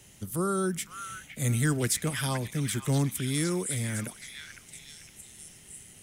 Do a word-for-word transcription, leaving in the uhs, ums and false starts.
The Verge and hear what's go how things are going for you. And